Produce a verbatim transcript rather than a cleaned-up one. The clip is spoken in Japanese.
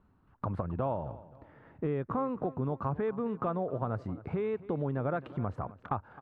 감사합니다。えー、韓国のカフェ文化のお話、へーと思いながら聞きました。あ、